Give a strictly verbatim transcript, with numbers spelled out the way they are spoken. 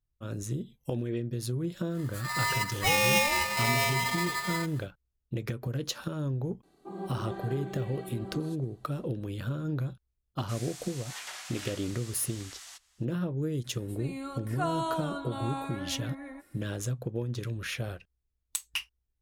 Omwebembezi w'eihanga akagira ngu amahoro g'eihanga nigakora kihango aha kureetaho entunguuka omu ihanga ahabw'okuba nigarinda obusingye. N'ahabw'ekyo ngu omwaka ogurikwija naaza kubongyera omushaara.